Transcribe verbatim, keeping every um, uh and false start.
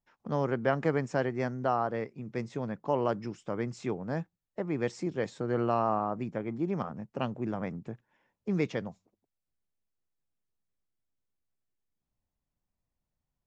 Uno vorrebbe anche pensare di andare in pensione con la giusta pensione e viversi il resto della vita che gli rimane tranquillamente. Invece no.